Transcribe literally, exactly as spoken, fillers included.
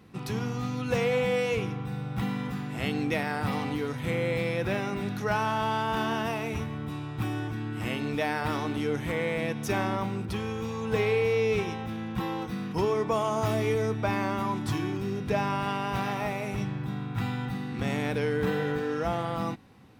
Too late, hang down your head and cry. Hang down your head, Tom, too late. Poor boy, you're bound to die. Matter on